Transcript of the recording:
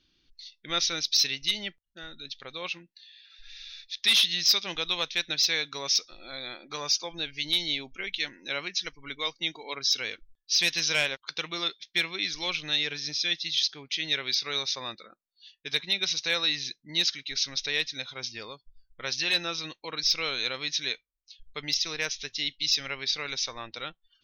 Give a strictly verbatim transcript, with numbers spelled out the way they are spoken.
И мы остаемся посередине. Давайте продолжим. В тысяча девятисотом году в ответ на все голос... голословные обвинения и упреки Равитель опубликовал книгу «Ор Исраэль» «Свет Израиля», в которой было впервые изложено и разнесено этическое учение Рав Исроэля Салантера. Эта книга состояла из нескольких самостоятельных разделов. В разделе, назван «Ор Исраэль», Равитель поместил ряд статей и писем Рава Исроэля Салантера,